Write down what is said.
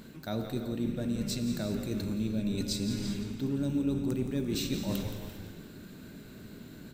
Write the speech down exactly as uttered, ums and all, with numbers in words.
কাউকে গরিব বানিয়েছেন, কাউকে ধনী বানিয়েছেন। তুলনামূলক গরিবরা বেশি অর্থ